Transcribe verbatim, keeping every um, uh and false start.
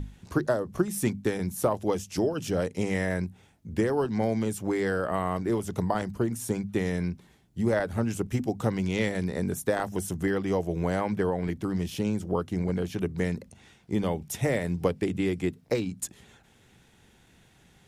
pre- uh, precinct in Southwest Georgia, and there were moments where um, it was a combined precinct, and you had hundreds of people coming in, and the staff was severely overwhelmed. There were only three machines working when there should have been, you know, ten, but they did get eight.